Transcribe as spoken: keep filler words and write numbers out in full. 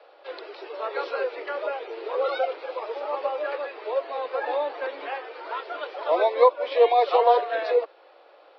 Tamam yok bir şey maşallah.